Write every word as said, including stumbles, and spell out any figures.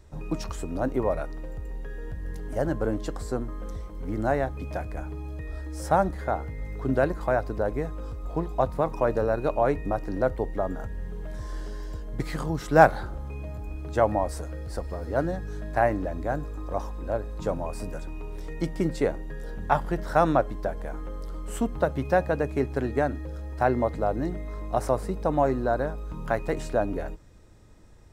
uch qismdan iborat. Yana birinchi qism Vinaya Pitaka. Sangha kundalik hayotidagi xulq-atvar qoidalarga oid matnlar to'plami. Bikhushlar jamoasi hisoblanadi, ya'ni tayinlangan rohiblar jamoasidir. Ikkinchi Abhidhamma Pitaka. Sutta Pitakada keltirilgan ta'limotlarning asosiy tamoyillari qayta ishlangan.